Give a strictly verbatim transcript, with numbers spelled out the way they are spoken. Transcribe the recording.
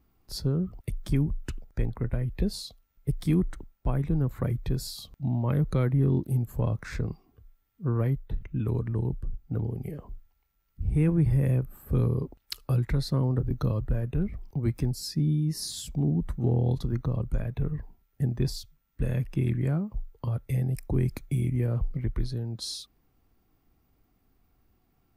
cancer, acute pancreatitis, acute pyelonephritis, myocardial infarction, right lower lobe pneumonia. Here we have uh, ultrasound of the gallbladder. We can see smooth walls of the gallbladder. In this black area or anechoic area represents